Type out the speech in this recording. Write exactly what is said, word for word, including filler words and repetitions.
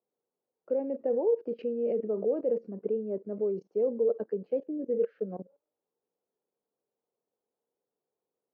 Кроме того, в течение этого года рассмотрение одного из дел было окончательно завершено.